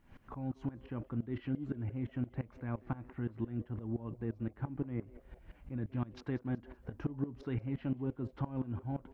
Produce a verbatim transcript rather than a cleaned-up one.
Cold sweatshop conditions in Haitian textile factories linked to the Walt Disney Company. In a joint statement, the two groups say Haitian workers toil in hot,